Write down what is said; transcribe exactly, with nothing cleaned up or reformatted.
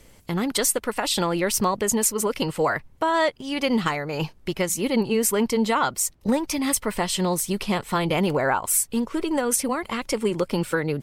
And I'm just the professional your small business was looking for. But you didn't hire me because you didn't use LinkedIn Jobs. LinkedIn has professionals you can't find anywhere else, including those who aren't actively looking for a new